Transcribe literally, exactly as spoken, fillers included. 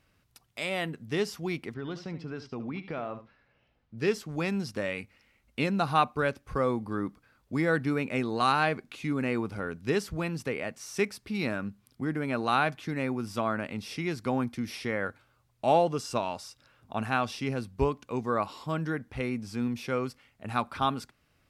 And this week, if you're listening to this the week of, this Wednesday, in the Hot Breath Pro group, we are doing a live Q and A with her. This Wednesday at six p.m., we're doing a live Q and A with Zarna, and she is going to share all the sauce on how she has booked over one hundred paid Zoom shows and how comics